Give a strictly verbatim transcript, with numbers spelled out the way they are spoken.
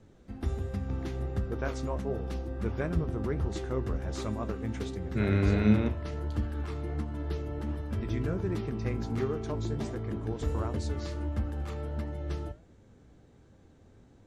But that's not all. The venom of the Wrinkles cobra has some other interesting effects. Mm. Did you know that it contains neurotoxins that can cause paralysis?